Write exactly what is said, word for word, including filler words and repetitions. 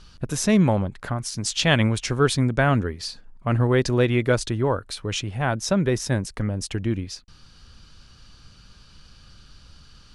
At the same moment, Constance Channing was traversing the Boundaries, on her way to Lady Augusta York's, where she had some days since commenced her duties.